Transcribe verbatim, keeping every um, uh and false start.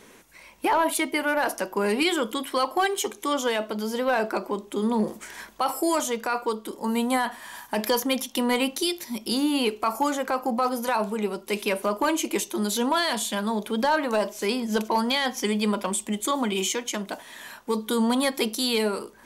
Я вообще первый раз такое вижу. Тут флакончик тоже, я подозреваю, как вот, ну, похожий, как вот у меня от косметики Mary Kit, и похожий, как у Баксдрав были вот такие флакончики, что нажимаешь, и оно вот выдавливается и заполняется, видимо, там шприцом или еще чем-то. Вот мне такие